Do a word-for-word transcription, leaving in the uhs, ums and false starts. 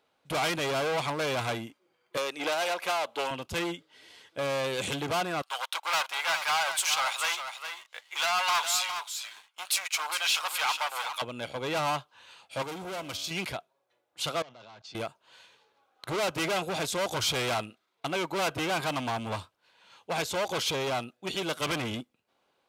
ducaynayaayo waxaan leeyahay een ilaahay halka doonatay ee xildhibaan inaad noqoto golaha deegaanka aad soo sharaxday ilaa Allah siiyo intii joogayna shaqo fiican baan u qabanay xogayaha xogayuhu waa mashiinka shaqada dhaqaajiya golaha deegaanku waxay soo qorsheeyaan annaga golaha deegaankana maamula waxay soo qorsheeyaan wixii la qabanayay